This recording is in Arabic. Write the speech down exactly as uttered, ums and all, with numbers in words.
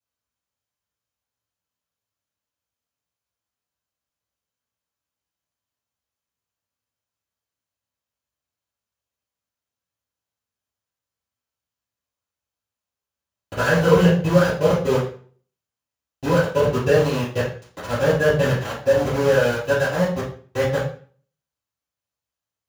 انا عايز اقول لك في واحد برضه في واحد برضه تاني كانت حماده كانت عندها هي جدعات، هي كانت